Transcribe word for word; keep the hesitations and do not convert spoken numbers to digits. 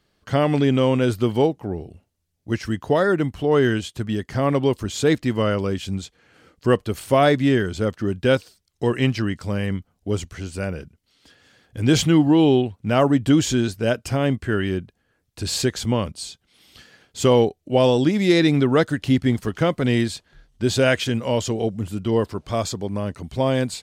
commonly known as the Volk Rule, which required employers to be accountable for safety violations for up to five years after a death or injury claim was presented. And this new rule now reduces that time period to six months. So while alleviating the record-keeping for companies, this action also opens the door for possible noncompliance